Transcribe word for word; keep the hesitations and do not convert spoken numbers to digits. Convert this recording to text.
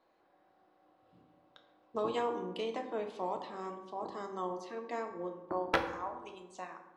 老友唔記得去火炭火炭路參加緩步跑練習